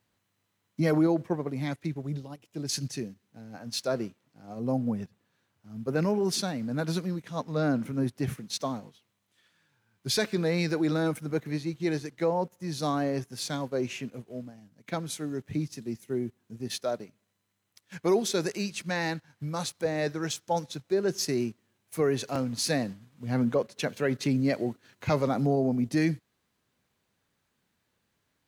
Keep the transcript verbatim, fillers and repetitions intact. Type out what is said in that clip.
Yeah, we all probably have people we like to listen to uh, and study uh, along with, um, but they're not all the same, and that doesn't mean we can't learn from those different styles. The secondly that we learn from the book of Ezekiel is that God desires the salvation of all men. It comes through repeatedly through this study. But also that each man must bear the responsibility for his own sin. We haven't got to chapter eighteen yet. We'll cover that more when we do.